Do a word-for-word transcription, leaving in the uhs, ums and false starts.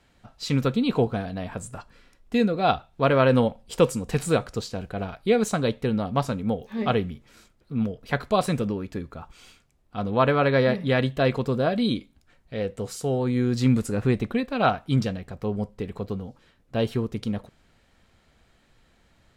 死ぬ時に後悔はないはずだっていうのが我々の一つの哲学としてあるから、岩渕さんが言ってるのはまさにもう、はい、ある意味もう ひゃくパーセント 同意というか、あの我々が や,、はい、やりたいことであり、えーと、そういう人物が増えてくれたらいいんじゃないかと思っていることの代表的な